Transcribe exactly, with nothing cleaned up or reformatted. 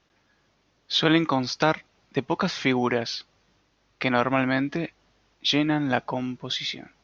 Suelen constar de pocas figuras, que normalmente llenan la composición.